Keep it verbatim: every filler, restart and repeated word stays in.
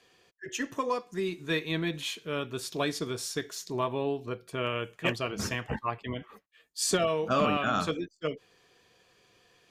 Could you pull up the the image, uh, the slice of the sixth level that uh, comes yep. out of sample document? So, oh, um, yeah. so, so